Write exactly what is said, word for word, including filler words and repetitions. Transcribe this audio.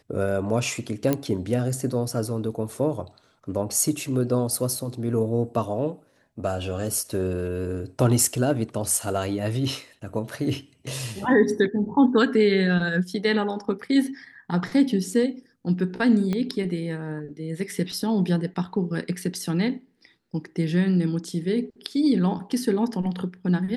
Euh, moi, je suis quelqu'un qui aime bien rester dans sa zone de confort. Donc, si tu me donnes soixante mille euros par an, bah, je reste euh, ton esclave et ton salarié à vie. T'as compris? Ouais, je te comprends, toi, tu es fidèle à l'entreprise. Après, tu sais, on ne peut pas nier qu'il y a des, euh, des exceptions ou bien des parcours exceptionnels. Donc, des jeunes motivés qui, lan- qui se lancent dans l'entrepreneuriat